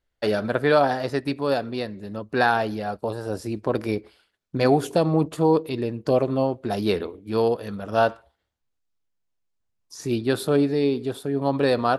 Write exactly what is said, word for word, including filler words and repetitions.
Ya, me refiero a ese tipo de ambiente, no playa, cosas así, porque me gusta mucho el entorno playero. Yo, en verdad, sí, yo soy de, yo soy un hombre de mar.